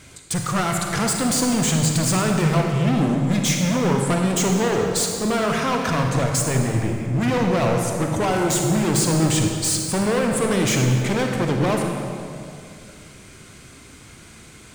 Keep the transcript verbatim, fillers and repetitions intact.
to craft custom solutions designed to help you reach your financial goals, no matter how complex they may be. Real wealth requires real solutions. For more information, connect with a wealth